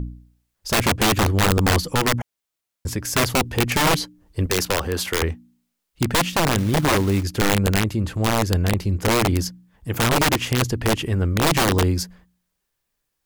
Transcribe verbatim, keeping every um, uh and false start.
Satchel Paige was one of the most overpowered and successful pitchers in baseball history. He pitched in the Negro Leagues during the nineteen twenties and nineteen thirties, and finally got a chance to pitch in the major leagues